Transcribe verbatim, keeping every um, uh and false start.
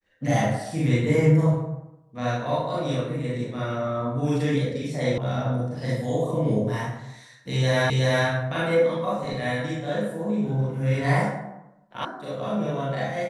để khi về đêm thôi. Và có có nhiều cái địa điểm mà vui chơi giải trí Sài ờ, một cái thành phố không ngủ mà. Thì, à, thì, à, ban đêm ông có thể là đi tới phố đi bộ Nguyễn Huệ đấy. Đó, chỗ đó nhiều bạn trẻ hay